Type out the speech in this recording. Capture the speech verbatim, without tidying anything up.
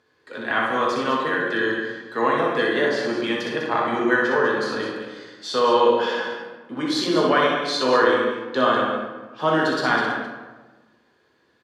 An Afro Latino character growing up there, yes, you would be into hip hop. You would wear Jordans, like so. We've seen the white story done hundreds of times.